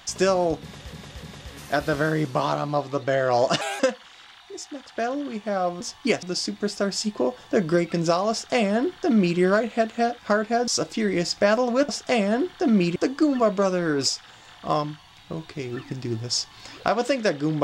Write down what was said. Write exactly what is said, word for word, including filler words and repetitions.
Still at the very bottom of the barrel. This next battle we have, yes, the Superstar sequel, the Great Gonzalez, and the Meteorite Head Head Hardheads, a furious battle with us, and the Meteor, the Goomba Brothers. Um, okay, we can do this. I would think that Goomba